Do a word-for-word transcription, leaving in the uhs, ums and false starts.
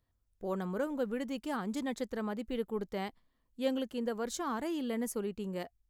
போன முறை உங்க விடுதிக்கு அஞ்சு நட்சத்திர மதிப்பீடு குடுத்தேன், எங்களுக்கு இந்த வருஷம் அறை இல்லன்னு சொல்லிட்டீங்க.